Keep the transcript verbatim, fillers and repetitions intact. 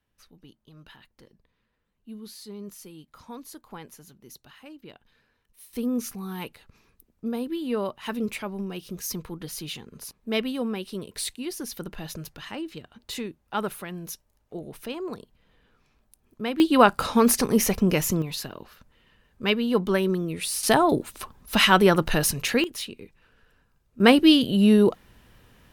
will be impacted. You will soon see consequences of this behaviour. Things like maybe you're having trouble making simple decisions. Maybe you're making excuses for the person's behaviour to other friends or family. Maybe you are constantly second-guessing yourself. Maybe you're blaming yourself for how the other person treats you. Maybe you